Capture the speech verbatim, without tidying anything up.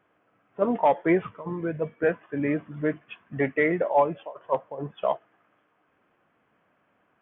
Some copies come with a press release which detailed all sorts of fun stuff.